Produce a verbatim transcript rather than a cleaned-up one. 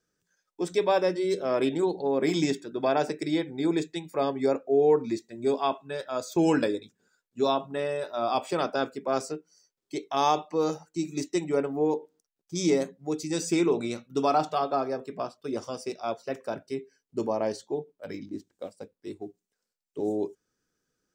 उसके बाद है जी रिन्यू रीलिस्ट, दोबारा से create new listing from your old listing, जो आपने सोल्ड है, यानी जो आपने ऑप्शन आता है आपके पास कि आप की लिस्टिंग जो है ना वो की है, वो चीज़ें सेल हो गई हैं, दोबारा स्टॉक आ गया आपके पास, तो यहाँ से आप सेलेक्ट करके दोबारा इसको रीलिस्ट कर सकते हो। तो